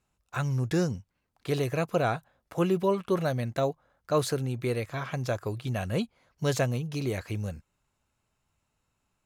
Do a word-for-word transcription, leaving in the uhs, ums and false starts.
आं नुदों गेलेग्राफोरा भलिबल टुर्नामेन्टआव गावसोरनि बेरेखा हान्जाखौ गिनानै मोजाङै गेलेयाखैमोन।